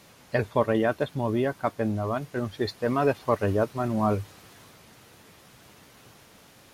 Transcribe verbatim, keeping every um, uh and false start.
El forrellat es movia cap endavant per un sistema de forrellat manual.